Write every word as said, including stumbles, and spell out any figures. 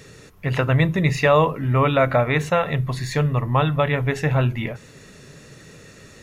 El tratamiento iniciado lo la cabeza en posición normal varias veces al día.